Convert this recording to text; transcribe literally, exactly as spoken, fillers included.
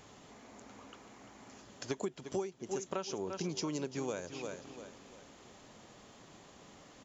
Ты такой тупой, я тебя спрашиваю, ты ничего не набиваешь.